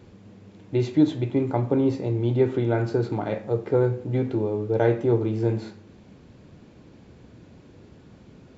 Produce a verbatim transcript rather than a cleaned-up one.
disputes between companies and media freelancers might occur due to a variety of reasons